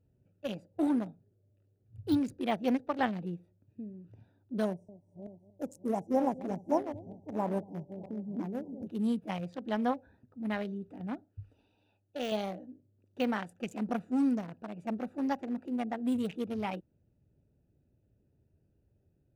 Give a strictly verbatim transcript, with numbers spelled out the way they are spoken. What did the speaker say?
es, uno, inspiraciones por la nariz. Dos, expiración, la expiración por la boca, ¿vale? Pequeñita, eh, soplando como una velita, ¿no? Eh, ¿Qué más? Que sean profundas. Para que sean profundas tenemos que intentar dirigir el aire.